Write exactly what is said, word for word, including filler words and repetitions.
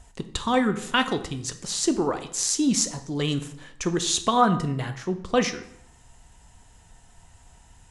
The tired faculties of the Sybarites cease at length to respond to natural pleasure.